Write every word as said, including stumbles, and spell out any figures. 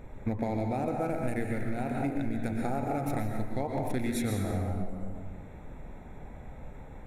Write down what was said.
Paola Barbara, Nerio Bernardi, Anita Farra, Franco Coppa, Felice Romano.